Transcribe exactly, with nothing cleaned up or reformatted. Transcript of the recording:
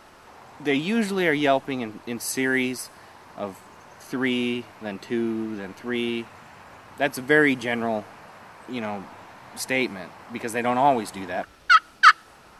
they usually are yelping in, in series of three, then two, then three. That's a very general, you know, statement, because they don't always do that.